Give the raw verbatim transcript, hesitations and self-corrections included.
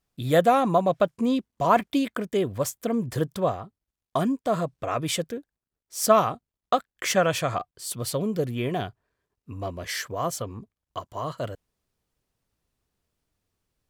यदा मम पत्नी पार्टी कृते वस्त्रं धृत्वा अन्तः प्राविशत्, सा अक्षरशः स्वसौन्दर्येण मम श्वासम् अपाहरत्।